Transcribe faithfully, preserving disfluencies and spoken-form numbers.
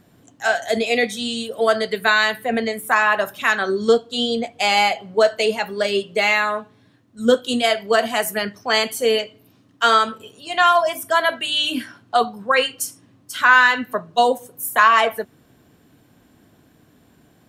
uh, an energy on the divine feminine side of kind of looking at what they have laid down, looking at what has been planted. Um, you know, it's going to be a great time for both sides of